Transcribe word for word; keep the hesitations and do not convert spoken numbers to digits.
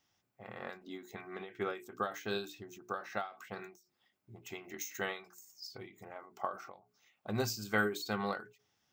and you can manipulate the brushes. Here's your brush options. You can change your strength so you can have a partial. And this is very similar